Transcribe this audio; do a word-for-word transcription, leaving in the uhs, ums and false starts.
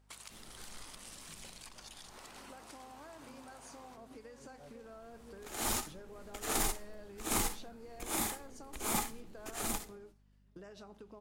Les gens tout